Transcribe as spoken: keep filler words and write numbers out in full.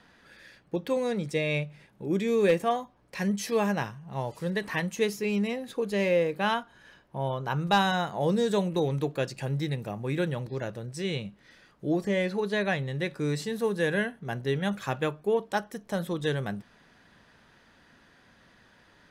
보통은 이제 의류에서 단추 하나, 어, 그런데 단추에 쓰이는 소재가 어, 난방 어느 정도 온도까지 견디는가 뭐 이런 연구라든지, 옷에 소재가 있는데 그 신소재를 만들면 가볍고 따뜻한 소재를 만들